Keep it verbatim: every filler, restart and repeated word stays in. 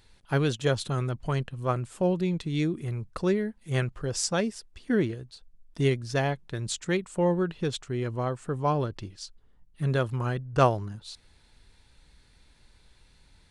I was just on the point of unfolding to you in clear and precise periods the exact and straightforward history of our frivolities and of my dullness.